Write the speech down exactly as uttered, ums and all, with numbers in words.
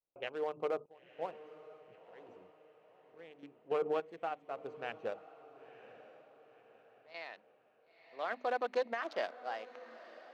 Everyone put up twenty points. Crazy. Randy, what, what's your thoughts about this matchup? Man, Lauren put up a good matchup. Like,